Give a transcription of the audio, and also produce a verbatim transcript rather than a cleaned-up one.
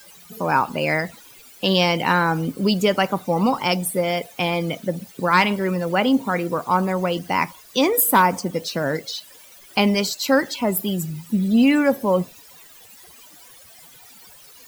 out there. And um, we did like a formal exit, and the bride and groom and the wedding party were on their way back inside to the church. And this church has these beautiful